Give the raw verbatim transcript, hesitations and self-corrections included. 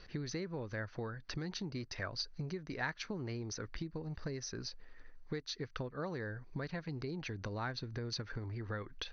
He was able, therefore, to mention details and give the actual names of people and places, which, if told earlier, might have endangered the lives of those of whom he wrote.